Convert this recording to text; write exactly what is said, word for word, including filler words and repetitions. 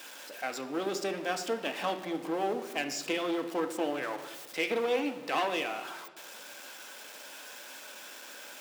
as a real estate investor to help you grow and scale your portfolio. Take it away, Dahlia.